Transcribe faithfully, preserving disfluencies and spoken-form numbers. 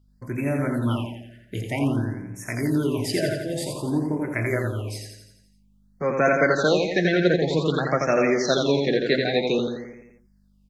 Oportunidad de lo animado. Están saliendo demasiadas cosas con muy poca calidad de voz. Total, pero ¿sabes también otra cosa que me ha pasado? Y es algo que creo que más de todo.